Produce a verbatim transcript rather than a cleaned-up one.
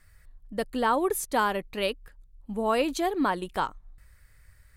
the cloud Star Trek Voyager मालिका